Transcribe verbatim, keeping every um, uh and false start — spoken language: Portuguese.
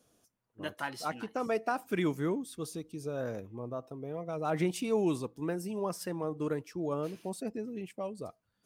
Detalhes finais. Aqui também tá frio, viu? Se você quiser mandar também uma agasalho. A gente usa, pelo menos em uma semana durante o ano, com certeza a gente vai usar.